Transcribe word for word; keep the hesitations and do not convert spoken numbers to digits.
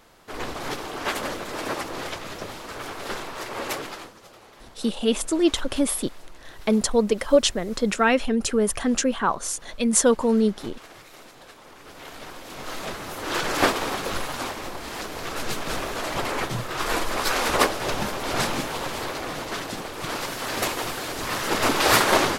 He hastily took his seat and told the coachman to drive him to his country house in Sokolniki.